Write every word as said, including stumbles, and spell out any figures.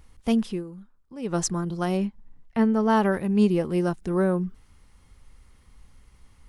"Thank you. Leave us, Mondelez." And the latter immediately left the room.